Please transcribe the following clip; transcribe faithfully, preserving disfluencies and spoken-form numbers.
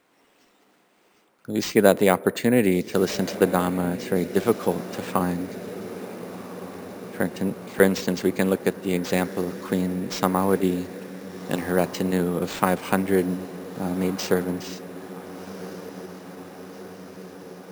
We see that the opportunity to listen to the Dhamma is very difficult to find. For, for instance, we can look at the example of Queen Samawati and her retinue of five hundred uh, maidservants.